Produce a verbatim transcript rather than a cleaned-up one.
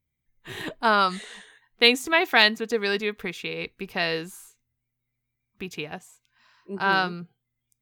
um, thanks to my friends, which I really do appreciate because B T S. Mm-hmm. Um,